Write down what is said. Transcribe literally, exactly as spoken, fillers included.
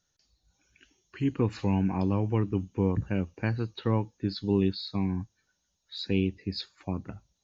People from all over the world have passed through this village, son, said his father.